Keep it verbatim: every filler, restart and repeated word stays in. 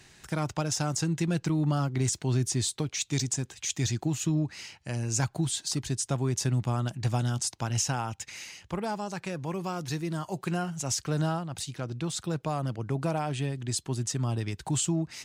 krát padesát centimetrů, má k dispozici sto čtyřicet čtyři kusů. Za kus si představuje cenu pán dvanáct padesát. Prodává také borová dřevěná okna zasklená, například do sklepa nebo do garáže, k dispozici má devět kusů.